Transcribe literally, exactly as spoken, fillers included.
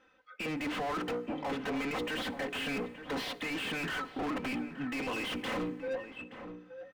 In default of the minister's action, the station would be demolished.